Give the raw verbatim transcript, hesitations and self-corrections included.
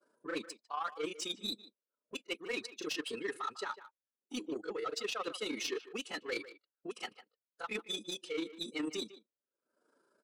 rate R A T E。Weekday rate 就是平日房价。第五个我要介绍的片语是 weekend rate，weekend W E E K E N D。